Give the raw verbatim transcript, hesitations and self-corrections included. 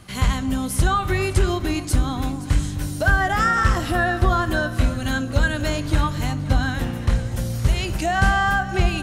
Have no story to be told, but I heard one of you and I'm gonna make your head burn. Think of